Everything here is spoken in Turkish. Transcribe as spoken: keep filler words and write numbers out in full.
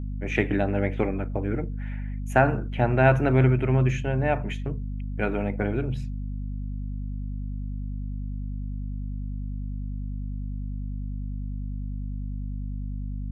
şekillendirmek zorunda kalıyorum. Sen kendi hayatında böyle bir duruma düşünerek ne yapmıştın? Biraz örnek verebilir misin?